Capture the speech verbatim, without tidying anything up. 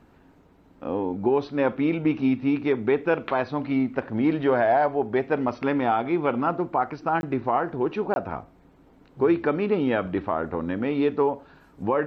गोश्त ने अपील भी की थी कि बेहतर पैसों की तकमील जो है वो बेहतर मसले में आ गई, वरना तो पाकिस्तान डिफॉल्ट हो चुका था। कोई कमी नहीं है अब डिफॉल्ट होने में। ये तो वर्ल्ड